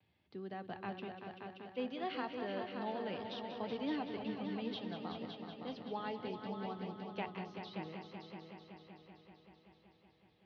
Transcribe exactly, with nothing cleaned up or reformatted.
do that, but actually they didn't have the knowledge or they didn't have the information about it. That's why they don't want to get access to it.